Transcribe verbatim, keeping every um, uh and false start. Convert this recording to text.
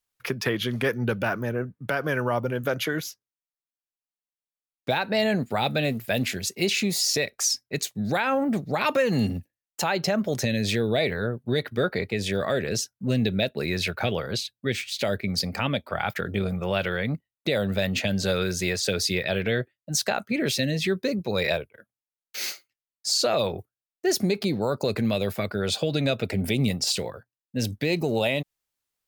Contagion get into Batman and Batman and Robin Adventures? Batman and Robin Adventures, issue six. It's Round Robin. Ty Templeton is your writer. Rick Burkick is your artist. Linda Medley is your colorist. Richard Starkings and Comic Craft are doing the lettering. Darren Vincenzo is the associate editor. And Scott Peterson is your big boy editor. So, this Mickey Rourke looking motherfucker is holding up a convenience store. This big land